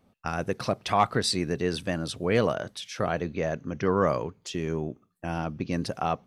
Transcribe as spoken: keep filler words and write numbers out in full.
uh, the kleptocracy that is Venezuela to try to get Maduro to uh, begin to up